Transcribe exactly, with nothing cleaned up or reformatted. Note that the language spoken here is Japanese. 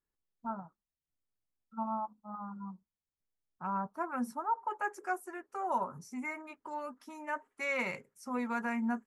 ああ、ああ、多分その子たちからすると、自然にこう気になって、そういう話題になっ